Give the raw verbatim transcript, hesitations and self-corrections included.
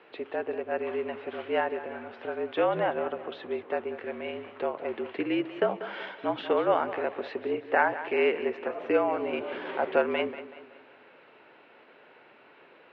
città delle varie linee ferroviarie della nostra regione, a loro possibilità di incremento ed utilizzo, non solo, anche la possibilità che le stazioni attualmente